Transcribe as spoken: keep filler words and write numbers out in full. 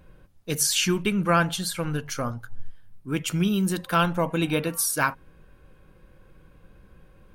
It's shooting branches from the trunk, which means it can't properly get its sap.